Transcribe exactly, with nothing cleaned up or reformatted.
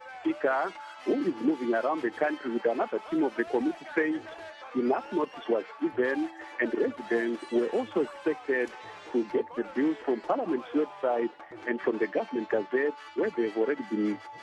Speaker, who is moving around the country with another team of the committee, said enough notice was given and residents were also expected to get the bills from Parliament's website and from the government gazette, where they've already been